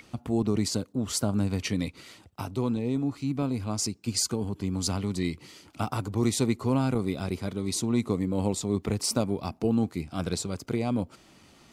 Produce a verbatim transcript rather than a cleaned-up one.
a pôdoryse ústavnej väčšiny. A do nej mu chýbali hlasy Kiskovho týmu Za ľudí. A ak Borisovi Kollárovi a Richardovi Sulíkovi mohol svoju predstavu a ponuky adresovať priamo,